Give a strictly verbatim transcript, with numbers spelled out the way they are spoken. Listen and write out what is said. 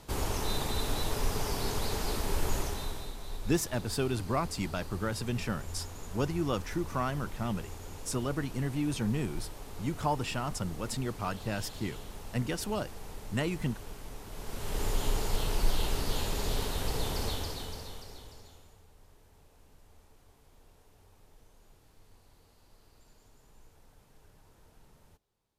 This episode is brought to you by Progressive Insurance. Whether you love true crime or comedy, celebrity interviews or news, you call the shots on what's in your podcast queue. And guess what? Now you can...